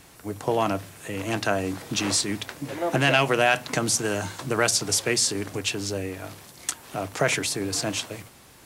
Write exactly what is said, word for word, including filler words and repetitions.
We pull on a, a anti-G suit, and then over that comes the, the rest of the spacesuit, which is a, uh, a pressure suit, essentially.